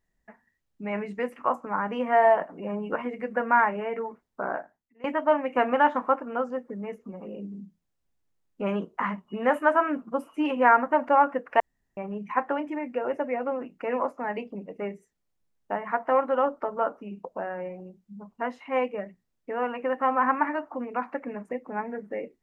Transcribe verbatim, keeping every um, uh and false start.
ما مش بيصرف اصلا عليها، يعني وحش جدا مع عياله، فليه تفضل مكملة عشان خاطر نظرة الناس يعني؟ يعني هت- الناس مثلا بصي هي عامة بتقعد تتكلم، يعني حتى وانتي متجوزة بيقعدوا يتكلموا اصلا عليكي من الاساس، يعني حتى برضه لو اتطلقتي فيعني مفيهاش حاجة كده ولا كده، فاهمة؟ أهم حاجة تكون راحتك النفسية تكون عاملة ازاي.